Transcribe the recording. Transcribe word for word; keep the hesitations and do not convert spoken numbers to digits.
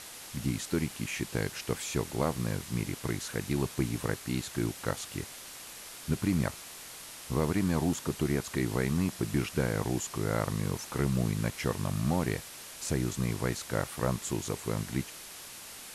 где историки считают, что все главное в мире происходило по европейской указке. Например, во время русско-турецкой войны, побеждая русскую армию в Крыму и на Черном море, союзные войска французов и англичан